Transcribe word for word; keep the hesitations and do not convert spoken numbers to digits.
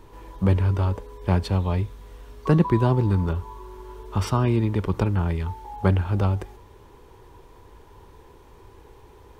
Ben-Hadad രാജാവായി. തൻ്റെ പിതാവിൽ നിന്ന് ഹസായേലിൻ്റെ പുത്രനായ ബെൻഹദാദ്